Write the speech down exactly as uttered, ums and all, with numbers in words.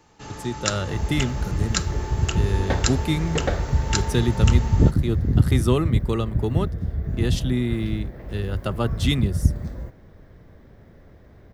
תוציא את העתים, בוקינג יוצא לי תמיד הכי, הכי זול מכל המקומות, כי יש לי הטבת ג'יניוס.